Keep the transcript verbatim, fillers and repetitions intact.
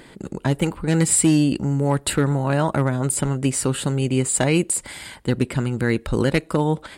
I think we're going to see more turmoil around some of these social media sites. They're becoming very political.